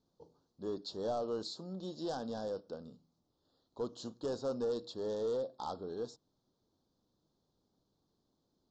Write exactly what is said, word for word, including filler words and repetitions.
내 죄악을 숨기지 아니하였더니 곧 주께서 내 죄의 악을